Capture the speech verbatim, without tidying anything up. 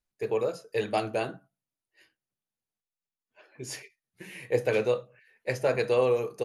¿Te acuerdas? El Bangtan. Sí. Esta que to esta que todo to